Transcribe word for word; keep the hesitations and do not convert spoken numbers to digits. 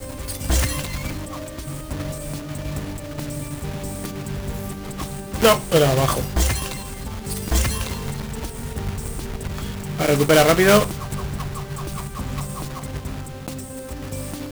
No, era abajo. A recupera rápido.